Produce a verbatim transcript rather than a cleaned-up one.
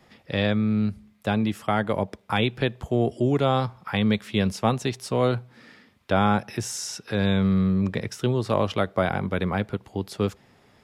Ähm, dann die Frage, ob iPad Pro oder iMac vierundzwanzig Zoll. Da ist ähm, extrem großer Ausschlag bei, bei dem iPad Pro zwölf